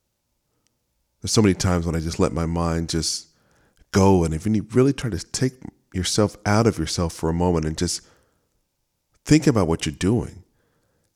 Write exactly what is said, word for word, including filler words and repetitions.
There's so many times when I just let my mind just go. And if you really try to take yourself out of yourself for a moment and just think about what you're doing,